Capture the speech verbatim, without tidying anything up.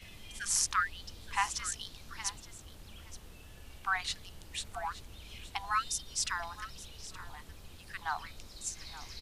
It's a startled, past his heat, his inspiration forth, and rose in his turn with him. He could not read.